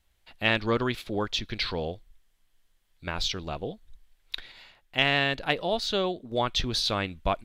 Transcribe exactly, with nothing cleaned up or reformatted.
and rotary four to control master level. And I also want to assign button